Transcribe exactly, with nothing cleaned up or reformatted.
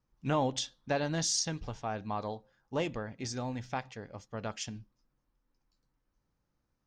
Note that in this simplified model, labor is the only factor of production.